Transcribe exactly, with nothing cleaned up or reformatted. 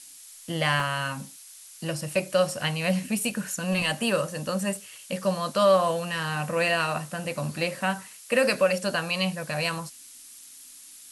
la, los efectos a nivel físico son negativos. Entonces es como todo una rueda bastante compleja. Creo que por esto también es lo que habíamos